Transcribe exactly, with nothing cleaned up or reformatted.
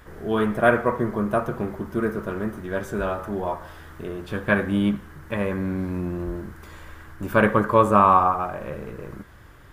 o entrare proprio in contatto con culture totalmente diverse dalla tua e cercare di, ehm, di fare qualcosa eh,